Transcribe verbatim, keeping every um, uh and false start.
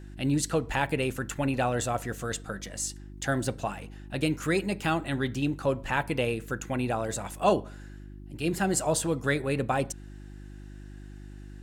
and use code PACKADAY for twenty dollars off your first purchase. Terms apply. Again, create an account and redeem code PACKADAY for twenty dollars off. Oh, and Game Time is also a great way to buy t-